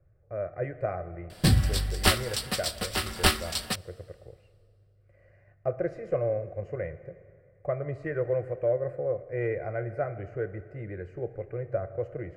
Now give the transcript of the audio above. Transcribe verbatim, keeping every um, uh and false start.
uh, aiutarli in, questo, in maniera efficace in, questa, in questo percorso. Altresì sono un consulente. Quando mi siedo con un fotografo e analizzando i suoi obiettivi e le sue opportunità costruisco